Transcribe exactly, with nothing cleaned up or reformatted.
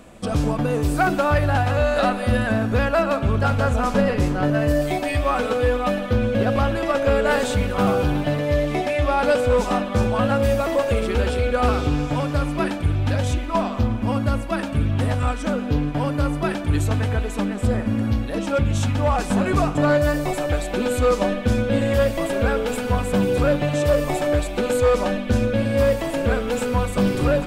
Jakwame Sando ila Davie Belo Mutanda Zambe Nale Kimi Valo Eva Yabali Vakela Shina Kimi Valo Soha Wana Viva Corrige la China On danse pas les Chinois On danse pas les rageux On danse pas les cent vingt-quatre, les cent vingt-cinq Les jolies Chinoises On y va On s'abaisse doucement On se lève doucement sans très boucher On s'abaisse doucement On se lève doucement sans très